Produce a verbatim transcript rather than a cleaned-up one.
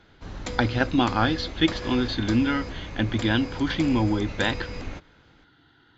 I kept my eyes fixed on the cylinder and began pushing my way back.